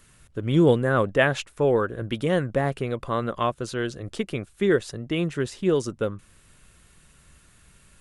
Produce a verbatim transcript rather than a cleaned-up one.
The mule now dashed forward and began backing upon the officers and kicking fierce and dangerous heels at them.